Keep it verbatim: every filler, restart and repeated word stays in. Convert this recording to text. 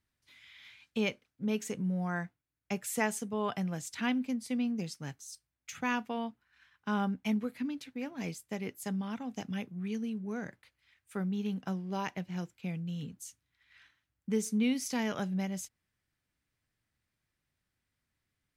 It makes it more accessible and less time consuming. There's less travel. Um, and we're coming to realize that it's a model that might really work for meeting a lot of healthcare needs. This new style of medicine